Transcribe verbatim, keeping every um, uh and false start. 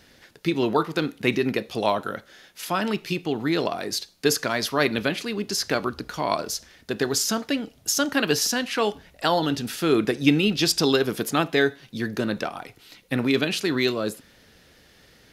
The people who worked with him, they didn't get pellagra. Finally, people realized this guy's right, and eventually we discovered the cause, that there was something, some kind of essential element in food that you need just to live. If it's not there, you're gonna die. And we eventually realized